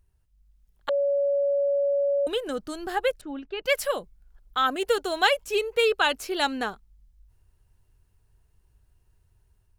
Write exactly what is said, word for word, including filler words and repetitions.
তুমি নতুনভাবে চুল কেটেছো? আমি তো তোমায় চিনতেই পারছিলাম না!